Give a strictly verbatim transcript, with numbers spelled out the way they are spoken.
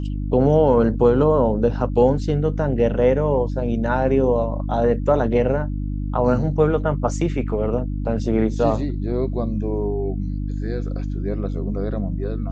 Cómo el pueblo de Japón, siendo tan guerrero, sanguinario, adepto a la guerra, ahora es un Ujú. pueblo tan pacífico, ¿verdad? Tan Sí, civilizado. sí, yo cuando empecé a a estudiar la Segunda Guerra Mundial,